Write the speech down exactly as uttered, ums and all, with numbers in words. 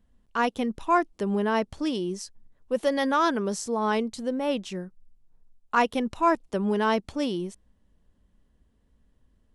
I can part them when I please with an anonymous line to the major. I can part them when I please.